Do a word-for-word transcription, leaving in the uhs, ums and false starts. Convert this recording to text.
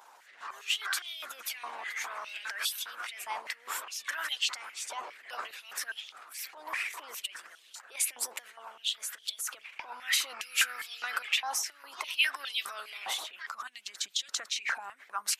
Życzę dzieciom dużo radości, prezentów, zdrowia, szczęścia, dobrych nocy, wspólnych chwil z rodziną. Jestem zadowolona, że jestem dzieckiem, bo ma się dużo wolnego czasu i takiej ogólnie wolności. Kochane dzieci, ciocia Cicha Wam